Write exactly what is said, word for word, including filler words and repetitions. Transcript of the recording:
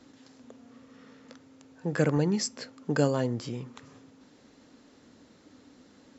гармонист голландии